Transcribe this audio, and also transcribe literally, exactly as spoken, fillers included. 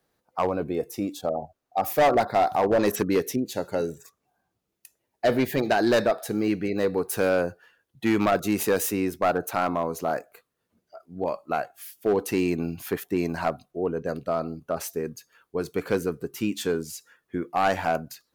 I want to be a teacher. I felt like I, I wanted to be a teacher because everything that led up to me being able to do my G C S Es by the time I was like, what, like fourteen, fifteen, have all of them done, dusted, was because of the teachers who I had